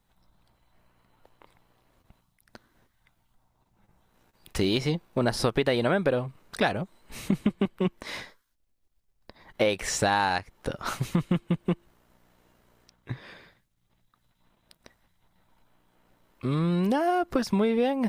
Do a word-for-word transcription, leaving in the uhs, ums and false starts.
Sí, sí, una sopita y un amén, pero claro. Exacto. Mm, nada, pues muy bien.